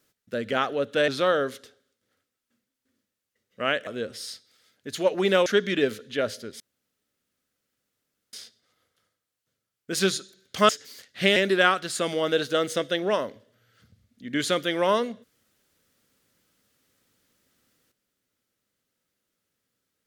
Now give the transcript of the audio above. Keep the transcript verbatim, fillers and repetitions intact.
They got what they deserved. Right? This. It's what we know retributive justice. This is punishment handed out to someone that has done something wrong. You do something wrong,